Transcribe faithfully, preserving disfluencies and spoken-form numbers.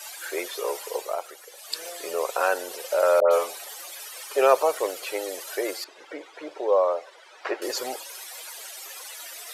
face of, of Africa, you know, and, uh, you know, apart from changing the face, pe people are, it, it's